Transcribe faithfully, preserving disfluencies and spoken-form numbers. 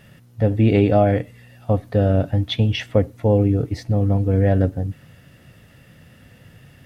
The V A R of the unchanged portfolio is no longer relevant.